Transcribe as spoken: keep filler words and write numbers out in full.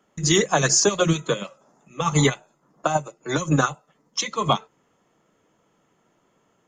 Dédié à la sœur de l'auteur, Maria Pavlovna Tchekhova.